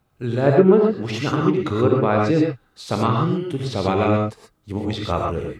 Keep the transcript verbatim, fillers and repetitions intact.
لیبہِ منٛز وٕچھنہٕ آمٕتۍ غٲر واضح سماہن تُلۍ سوالات یِمو أسۍ گھابرٲے۔